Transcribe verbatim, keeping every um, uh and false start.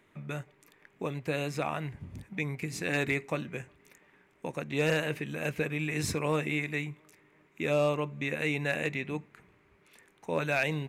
وامتاز عنه بانكسار قلبه. وقد جاء في الأثر الإسرائيلي: يا رب أين أجدك؟ قال: عند